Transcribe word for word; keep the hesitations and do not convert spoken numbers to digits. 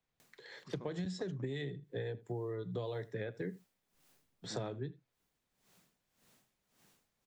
Você pode receber é, por dólar Tether, sabe?